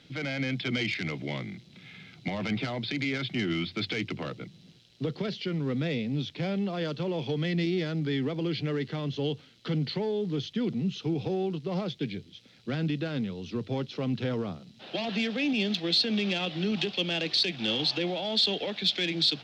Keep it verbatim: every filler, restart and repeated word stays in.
Even an intimation of one. Marvin Kalb, C B S News, the State Department. The question remains, can Ayatollah Khomeini and the Revolutionary Council control the students who hold the hostages? Randy Daniels reports from Tehran. While the Iranians were sending out new diplomatic signals, they were also orchestrating support